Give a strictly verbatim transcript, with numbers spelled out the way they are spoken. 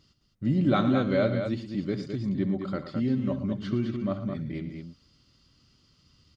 Wie lange werden sich die westlichen Demokratien noch mitschuldig machen in dem?